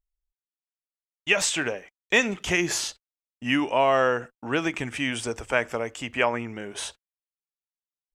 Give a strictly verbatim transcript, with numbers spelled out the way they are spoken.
yesterday, in case you are really confused at the fact that I keep yelling moose,